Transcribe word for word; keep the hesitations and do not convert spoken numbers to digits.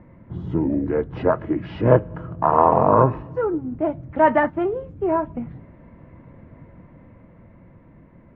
Sundet Chakishek ar. Sundet Kradaseis Yarder.